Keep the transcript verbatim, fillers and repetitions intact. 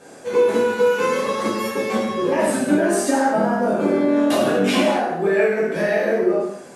That's the first time I heard of a cat wearing a pair of